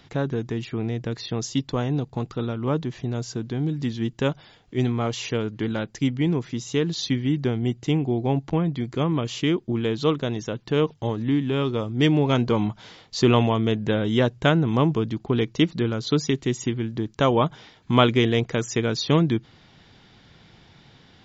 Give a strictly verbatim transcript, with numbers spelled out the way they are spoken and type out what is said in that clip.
cadre des journées d'action citoyenne contre la loi de finances deux mille dix-huit, une marche de la tribune officielle suivie d'un meeting au rond-point du Grand Marché où les organisateurs ont lu leur mémorandum. Selon Mohamed Yatan, membre du collectif de la société civile de Tawa, malgré l'incarcération de